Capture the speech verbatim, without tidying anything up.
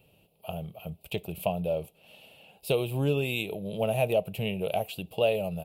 I'm I'm particularly fond of. So it was really, when I had the opportunity to actually play on that